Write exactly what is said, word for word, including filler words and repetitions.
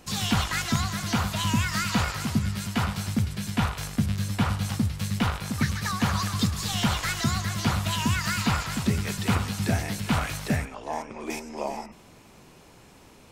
Ding a ding dang, my dang along ling long.